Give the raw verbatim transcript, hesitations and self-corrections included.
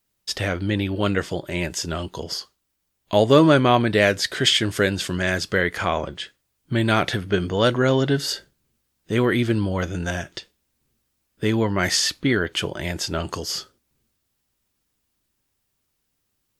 to have many wonderful aunts and uncles. Although my mom and dad's Christian friends from Asbury College may not have been blood relatives, they were even more than that. They were my spiritual aunts and uncles.